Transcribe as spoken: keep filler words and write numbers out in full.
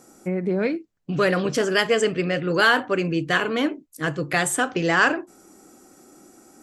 eh, de hoy. Bueno, muchas gracias en primer lugar por invitarme a tu casa, Pilar.